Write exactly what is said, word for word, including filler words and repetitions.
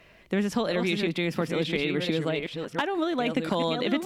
There was this whole interview she was doing with Sports Illustrated where she was like, I don't really like the cold. If it's